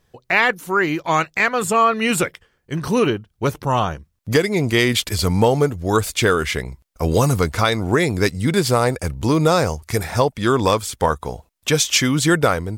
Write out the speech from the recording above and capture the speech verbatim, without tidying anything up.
ad-free on Amazon Music, included with Prime. Getting engaged is a moment worth cherishing. A one-of-a-kind ring that you design at Blue Nile can help your love sparkle. Just choose your diamond